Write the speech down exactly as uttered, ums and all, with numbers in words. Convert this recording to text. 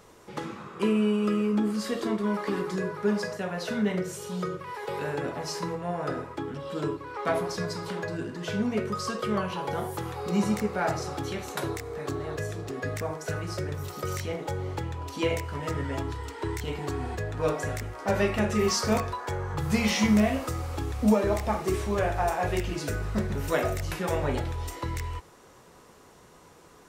Et nous vous souhaitons donc de bonnes observations, même si euh, en ce moment euh, on ne peut pas forcément sortir de, de chez nous, mais pour ceux qui ont un jardin, n'hésitez pas à sortir, ça permet aussi de, de pouvoir observer ce magnifique ciel qui est quand même magnifique, qui est quand même beau à observer. Avec un télescope, des jumelles, ou alors par défaut à, à, avec les yeux. Voilà, différents moyens.